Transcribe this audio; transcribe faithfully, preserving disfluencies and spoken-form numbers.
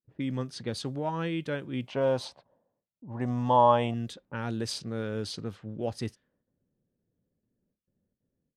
a few months ago. So why don't we just remind our listeners sort of what it